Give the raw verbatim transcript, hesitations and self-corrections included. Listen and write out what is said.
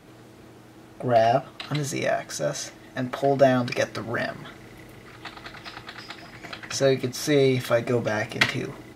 grab on the Z-axis, and pull down to get the rim. So you can see if I go back into